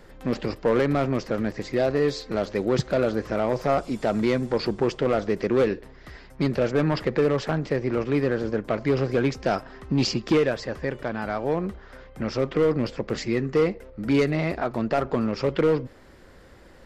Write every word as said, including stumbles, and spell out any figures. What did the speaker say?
nuestros problemas, nuestras necesidades, las de Huesca, las de Zaragoza y también, por supuesto, las de Teruel. Mientras vemos que Pedro Sánchez y los líderes del Partido Socialista ni siquiera se acercan a Aragón, nosotros, nuestro presidente, viene a contar con nosotros.